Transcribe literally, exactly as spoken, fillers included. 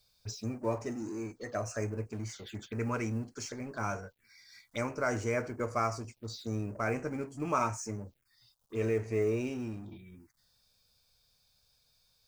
assim, igual aquele, aquela saída daquele shift, que eu demorei muito para chegar em casa. É um trajeto que eu faço, tipo assim, quarenta minutos no máximo. Eu levei